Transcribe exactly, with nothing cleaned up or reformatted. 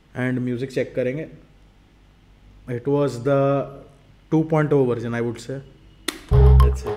And music check करेंगे. It was the two point O version I would say. That's it.